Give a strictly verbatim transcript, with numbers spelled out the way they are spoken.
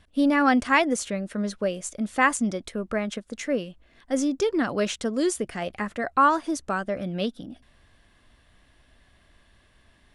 He now untied the string from his waist and fastened it to a branch of the tree, as he did not wish to lose the kite after all his bother in making it.